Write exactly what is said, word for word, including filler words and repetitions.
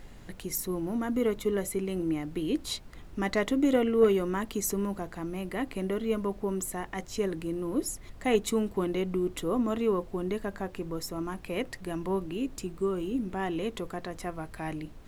Kisumu mabiro chulo siling mia abich. Matatu biro luwo yo ma Kisumu Kakamega kendo riembo kuom saa achiel gi nus ka ichung' kuonde duto moriwo kuonde kaka Kiboswa Market, Gambogi, Tigoi, Mbale to kata Chavakali.